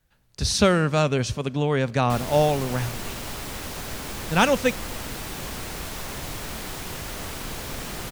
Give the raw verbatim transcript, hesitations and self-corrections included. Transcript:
to serve others for the glory of God all around me. And I don't think